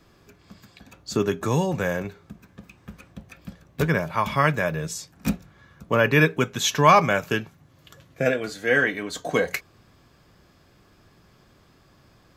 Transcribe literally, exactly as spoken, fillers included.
So the goal then, look at that, how hard that is. When I did it with the straw method, then it was very, it was quick.